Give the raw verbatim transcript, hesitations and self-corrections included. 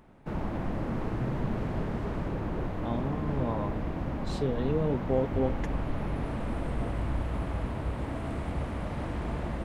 哦，是因为我我